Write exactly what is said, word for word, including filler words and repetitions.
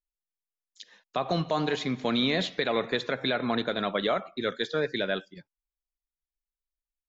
Va compondre simfonies per a l'Orquestra Filharmònica de Nova York i l'Orquestra de Filadèlfia.